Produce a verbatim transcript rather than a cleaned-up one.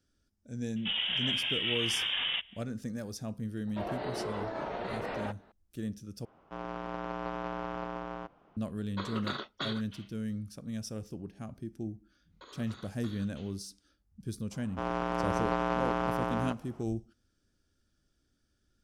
And then the next bit was, I didn't think that was helping very many people, so after getting to the top, not really enjoying it, I went into doing something else that I thought would help people change behaviour, and that was personal training. So I thought, well, if I can help people